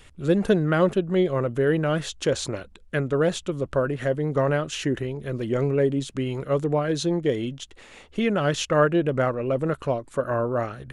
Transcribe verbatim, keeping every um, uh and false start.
Linton mounted me on a very nice chestnut, and the rest of the party having gone out shooting, and the young ladies being otherwise engaged, he and I started about eleven o'clock for our ride.